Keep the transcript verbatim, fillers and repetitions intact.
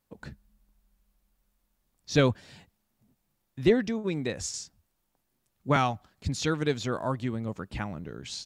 So they're doing this while conservatives are arguing over calendars.